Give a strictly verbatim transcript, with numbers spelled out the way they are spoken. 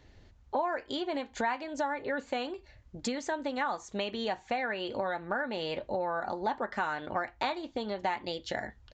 Or even if dragons aren't your thing, do something else, maybe a fairy or a mermaid or a leprechaun or anything of that nature.